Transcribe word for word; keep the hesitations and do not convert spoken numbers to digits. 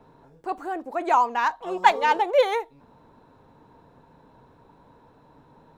เพื่อเพื่อนกูก็ยอมนะมึงแต่งงานทั้งที